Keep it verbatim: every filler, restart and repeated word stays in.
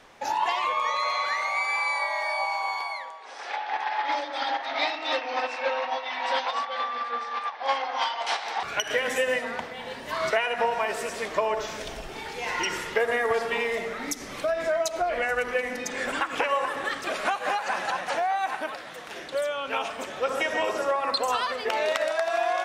I can't say anything bad about my assistant coach. He's been there with me, doing everything. Kill. Hell no. Let's give Boozer a round of applause.